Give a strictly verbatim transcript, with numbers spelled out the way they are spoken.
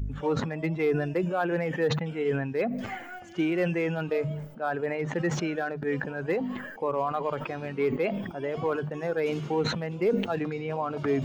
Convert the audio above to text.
റീഇൻഫോഴ്സ്മെന്റും ചെയ്യുന്നുണ്ട്, ഗാൽവനൈസേഷനും ചെയ്യുന്നുണ്ട്. സ്റ്റീൽ എന്ത് ചെയ്യുന്നുണ്ട്? ഗാൽവനൈസ്ഡ് സ്റ്റീലാണ് ഉപയോഗിക്കുന്നത് കൊറോണ കുറയ്ക്കാൻ വേണ്ടിയിട്ട്. അതേപോലെ തന്നെ റീഇൻഫോഴ്സ്മെന്റ് അലുമിനിയം ആണ് ഉപയോഗിക്കുന്നത്.